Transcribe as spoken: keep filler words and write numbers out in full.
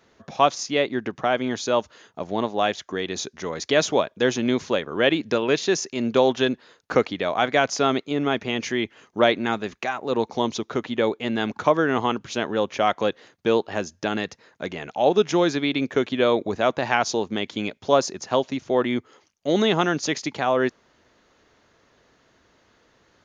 puffs yet, you're depriving yourself of one of life's greatest joys. Guess what? There's a new flavor. Ready? Delicious, indulgent cookie dough. I've got some in my pantry right now. They've got little clumps of cookie dough in them, covered in one hundred percent real chocolate. Built has done it again. All the joys of eating cookie dough without the hassle of making it. Plus, it's healthy for you. Only one hundred sixty calories.